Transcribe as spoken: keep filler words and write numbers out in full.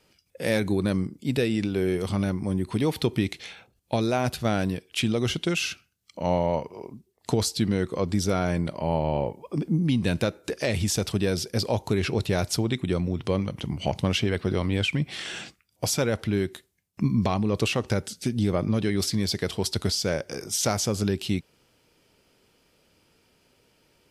ergo nem ideillő, hanem mondjuk, hogy off-topic, a látvány csillagos ötös, a kosztümök, a design, a minden, tehát elhiszed, hogy ez, ez akkor és ott játszódik, ugye a múltban, nem tudom, hatvanas évek vagy valami ilyesmi. A szereplők bámulatosak, tehát nyilván nagyon jó színészeket hoztak össze száz százalékig.